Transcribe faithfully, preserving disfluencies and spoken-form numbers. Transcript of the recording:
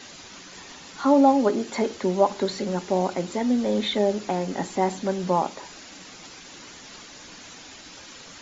How long will it take to walk to Singapore Examinations and Assessment Board?